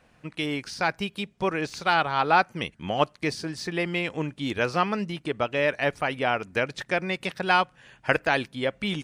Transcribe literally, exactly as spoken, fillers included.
उनके एक साथी की पुरअसरार हालात में मौत के सिलसिले में उनकी रजामंदी के बगैर एफ आई आर दर्ज करने के खिलाफ हड़ताल की अपील